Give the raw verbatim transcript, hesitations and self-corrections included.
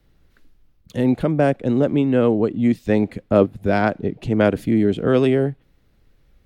And come back and let me know what you think of that. It came out a few years earlier.